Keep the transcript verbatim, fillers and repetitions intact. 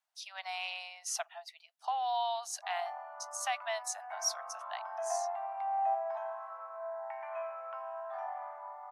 Q and A's, sometimes we do polls and segments and those sorts of things.